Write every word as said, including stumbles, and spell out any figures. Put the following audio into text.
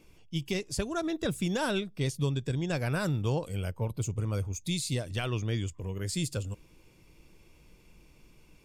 y que seguramente al final, que es donde termina ganando en la Corte Suprema de Justicia, ya los medios progresistas, ¿no?